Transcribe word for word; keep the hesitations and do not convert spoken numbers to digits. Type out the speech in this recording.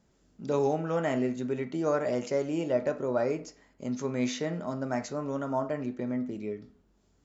The home loan eligibility or H L E letter provides information on the maximum loan amount and repayment period.